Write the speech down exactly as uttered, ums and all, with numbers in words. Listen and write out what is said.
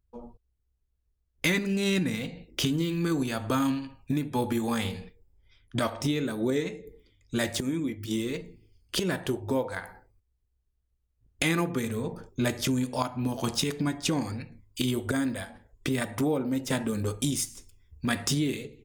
En ngene ki nying me wi abam ni Bobi Wine, dok tye lawer, lacung i wi pye ki latuk goga. En obedo lacung i ot moko cik macon i Uganda pi adwol me Chadondo East ma tye